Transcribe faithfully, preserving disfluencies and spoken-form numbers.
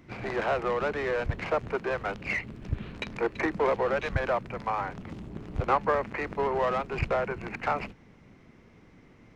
He has already an accepted image. The people have already made up their mind. The number of people who are undecided is constant.